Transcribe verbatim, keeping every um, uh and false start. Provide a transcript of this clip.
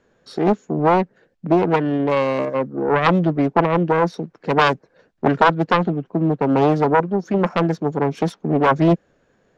صيف وبيقبل آه، وعنده بيكون عنده قصد كبات، والكبات بتاعته بتكون متميزة برضه. في محل اسمه فرانشيسكو بيبقى فيه